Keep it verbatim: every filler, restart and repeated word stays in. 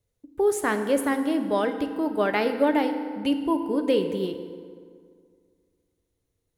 ଦୀପୁ ସାଙ୍ଗେ ସାଙ୍ଗେ ବଲ୍‌ଟିକୁ ଗଡ଼ାଇ ଗଡ଼ାଇ ଦୀପୁକୁ ଦେଇଦିଏ।